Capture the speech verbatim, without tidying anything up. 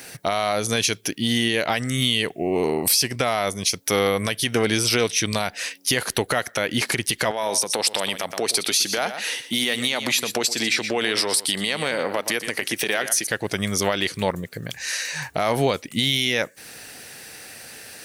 а, значит, и они всегда, значит, накидывали с желчью на тех, кто как-то их критиковал за то, что они там постят у себя, и они обычно постили еще более жесткие мемы в ответ на какие-то реакции, как вот они называли их нормиками. А, вот, и...